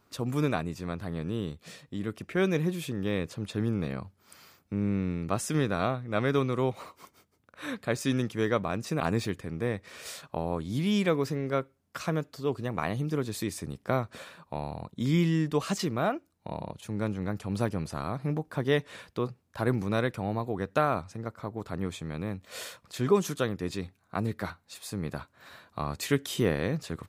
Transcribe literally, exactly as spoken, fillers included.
전부는 아니지만 당연히 이렇게 표현을 해주신 게 참 재밌네요. 음, 맞습니다. 남의 돈으로 갈 수 있는 기회가 많지는 않으실 텐데, 어, 일이라고 생각하면 또 그냥 많이 힘들어질 수 있으니까, 어, 일도 하지만, 어, 중간중간 겸사겸사 행복하게 또 다른 문화를 경험하고 오겠다 생각하고 다녀오시면은 즐거운 출장이 되지 않을까 싶습니다. 어, 튀르키예 즐겁게